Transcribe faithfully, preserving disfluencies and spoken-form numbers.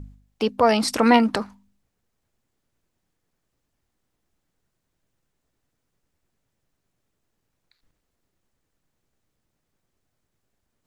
Tipo de instrumento.